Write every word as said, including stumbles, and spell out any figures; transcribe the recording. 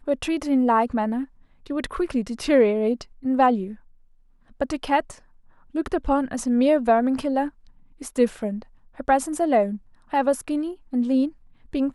were treated in like manner, they would quickly deteriorate in value. But the cat, looked upon as a mere vermin-killer, is different, her presence alone, however skinny and lean, being